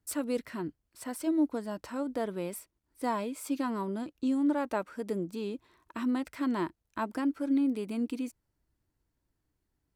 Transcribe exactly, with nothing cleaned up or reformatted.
शबिर खान, सासे मुंख'जाथाव दरवेश, जाय सिगाङावनो इयुन रादाब होदों दि आहमेद खानआ आफगानफोरनि दैदेनगिरि जागोन।